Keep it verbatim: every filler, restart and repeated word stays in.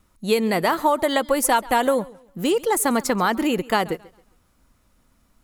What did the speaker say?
என்னதான் ஹோட்டல்ல போய் சாப்பிட்டாலும் வீட்ல சமைச்ச மாதிரி இருக்காது.